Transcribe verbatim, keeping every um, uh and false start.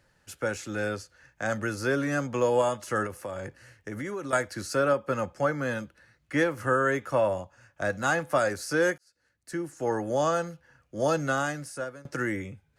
specialist and Brazilian blowout certified. If you would like to set up an appointment, give her a call at nine five six, two four one, one nine seven three.